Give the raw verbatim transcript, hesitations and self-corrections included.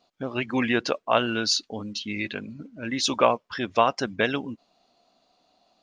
Er regulierte alles und jeden. Er ließ sogar private Bälle und